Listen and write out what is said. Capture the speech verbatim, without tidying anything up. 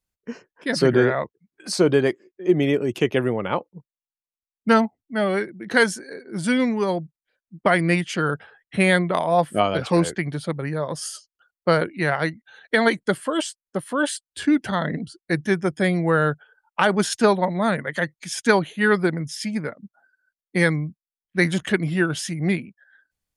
Can't so figure did, it out. So did it immediately kick everyone out? No, no, because Zoom will, by nature, hand off oh, the hosting right. to somebody else. But yeah, I and like the first the first two times it did the thing where I was still online. Like I could still hear them and see them. And they just couldn't hear or see me.